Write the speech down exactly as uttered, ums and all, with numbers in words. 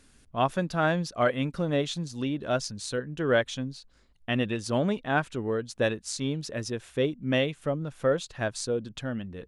Oftentimes, our inclinations lead us in certain directions, and it is only afterwards that it seems as if fate may from the first have so determined it.